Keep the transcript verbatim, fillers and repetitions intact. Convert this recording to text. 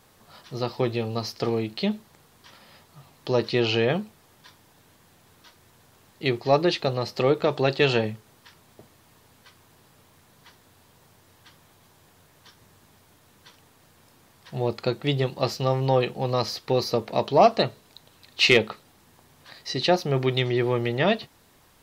Заходим в настройки, платежи и вкладочка настройка платежей. Вот, как видим, основной у нас способ оплаты чек. Сейчас мы будем его менять